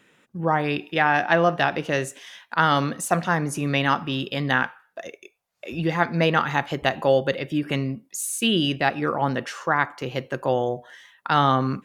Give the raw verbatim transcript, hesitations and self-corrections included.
Right. Yeah, I love that because um, sometimes you may not be in that you have may not have hit that goal, but if you can see that you're on the track to hit the goal, um,